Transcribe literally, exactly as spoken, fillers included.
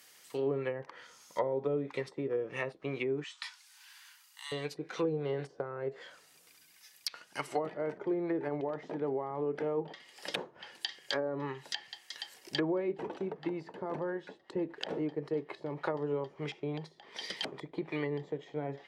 full in there, although you can see that it has been used. And it's a clean inside. I cleaned it and washed it a while ago. Um, the way to keep these covers, take you can take some covers off machines, and to keep them in such a nice